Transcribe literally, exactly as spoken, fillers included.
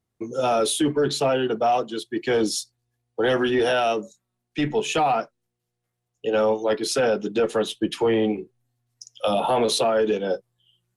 uh, super excited about, just because whenever you have people shot, you know, like I said, the difference between a homicide and a